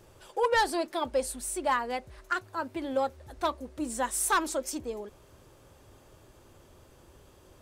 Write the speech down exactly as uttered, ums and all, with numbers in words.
Ou besoin camper sous cigarette ak un pilote tant que pizza ça me sorti